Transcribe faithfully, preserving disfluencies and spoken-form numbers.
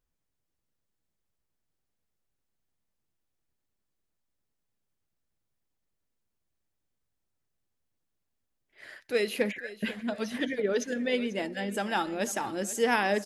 对，确实，确实，我觉得这个游戏的魅力点在于咱们两个想的接下来